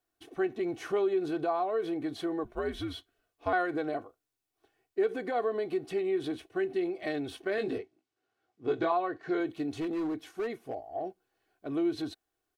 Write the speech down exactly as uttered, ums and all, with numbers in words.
printing trillions of dollars in consumer prices higher than ever. If the government continues its printing and spending, the dollar could continue its free fall and lose its